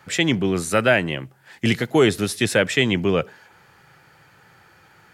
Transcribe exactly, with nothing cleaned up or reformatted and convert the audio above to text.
Сообщений было с заданием. Или какое из двадцати сообщений было...